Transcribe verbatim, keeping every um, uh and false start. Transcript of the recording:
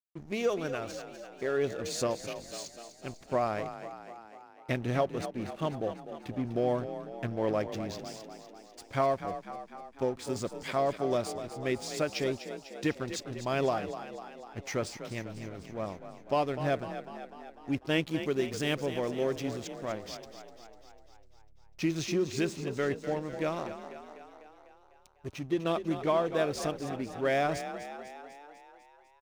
reveal in us areas of selfishness and pride, and to help us be humble, to be more and more like Jesus. It's powerful. Folks, this is a powerful lesson. It's made such a difference in my life. I trust it can in you as well. Father in heaven, we thank you for the example of our Lord Jesus Christ. Jesus, you exist in the very form of God, but you did not regard that as something to be grasped